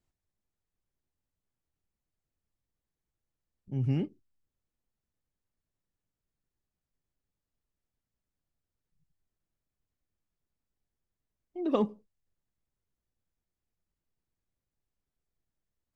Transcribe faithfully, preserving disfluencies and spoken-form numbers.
Uhum. Não.